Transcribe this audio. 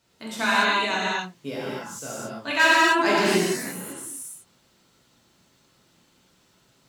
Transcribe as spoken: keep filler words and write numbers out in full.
And try, yeah. Yeah, so. Like, I don't know. I just.